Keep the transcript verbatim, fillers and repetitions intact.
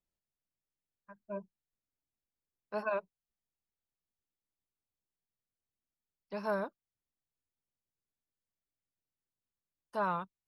Aham, aham, aham, tá.